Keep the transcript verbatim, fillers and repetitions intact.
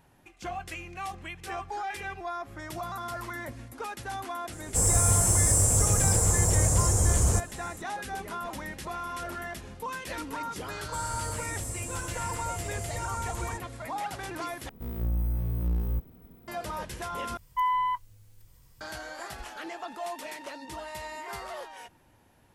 Shorty now with the boy them want fi war we, cut and want fi scare we. Through them city and them set and girl them how we party. Boy them want fi war we, cut and want fi scare we. Hold me life. I never go where them dwell.